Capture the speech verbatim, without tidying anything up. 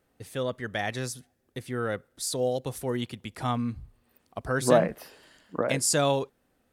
fill up your badges if you're a soul before you could become a person. Right. Right. And so